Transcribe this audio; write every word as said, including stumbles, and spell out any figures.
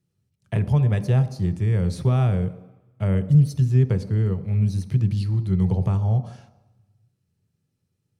Elle prend des matières qui étaient euh, soit euh, euh, inutilisées parce qu'on n'utilise plus des bijoux de nos grands-parents,